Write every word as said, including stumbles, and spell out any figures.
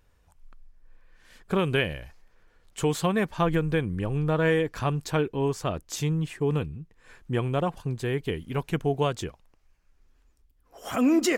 그런데 조선에 파견된 명나라의 감찰 의사 진효는 명나라 황제에게 이렇게 보고하죠. 황제,